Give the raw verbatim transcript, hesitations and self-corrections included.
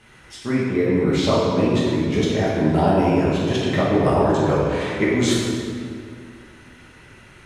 Street in near South Main Street just after nine A M, so just a couple of hours ago. It was